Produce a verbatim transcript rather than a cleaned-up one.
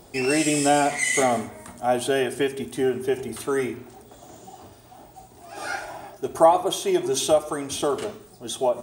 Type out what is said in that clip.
Reading that from Isaiah fifty-two and fifty-three. The prophecy of the suffering servant was what